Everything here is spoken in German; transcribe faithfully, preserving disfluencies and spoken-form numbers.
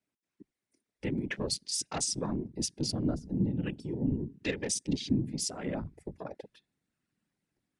Der Mythos des Aswang ist besonders in den Regionen der westlichen Visayas verbreitet.